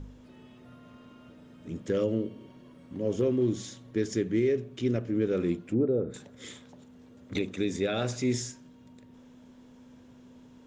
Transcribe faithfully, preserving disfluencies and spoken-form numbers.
Então, nós vamos perceber que na primeira leitura de Eclesiastes,